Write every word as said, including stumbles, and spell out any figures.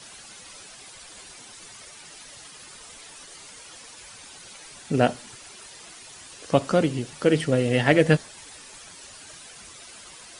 لا، فكري فكري شوية، هي حاجة تافهة.